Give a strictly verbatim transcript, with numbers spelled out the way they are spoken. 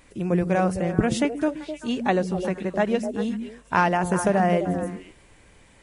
involucrados en el proyecto y a los subsecretarios y a la asesora del